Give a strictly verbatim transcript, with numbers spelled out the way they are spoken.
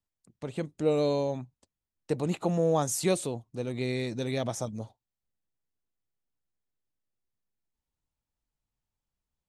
por ejemplo, te ponís como ansioso de lo que, de lo que va pasando.